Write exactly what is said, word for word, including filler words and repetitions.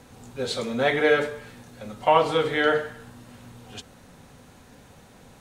this on the negative and the positive here.